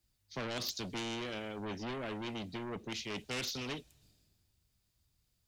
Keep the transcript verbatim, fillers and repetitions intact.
for us to be uh, with you. I really do appreciate personally.